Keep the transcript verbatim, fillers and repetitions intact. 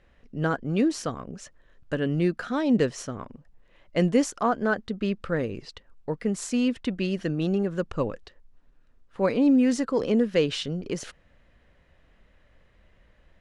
not new songs, but a new kind of song, and this ought not to be praised, or conceived to be the meaning of the poet. For any musical innovation is